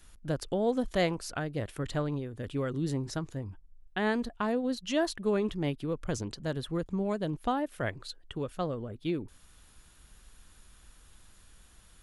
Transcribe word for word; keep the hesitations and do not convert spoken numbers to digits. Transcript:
That's all the thanks I get for telling you that you are losing something. And I was just going to make you a present that is worth more than five francs to a fellow like you.